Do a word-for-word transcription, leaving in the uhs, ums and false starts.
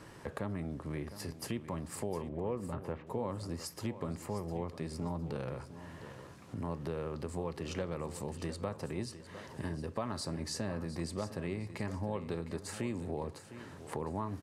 coming with three point four volt, but of course this three point four volt is not the not the, the voltage level of, of these batteries, and the Panasonic said that this battery can hold the, the three volt for one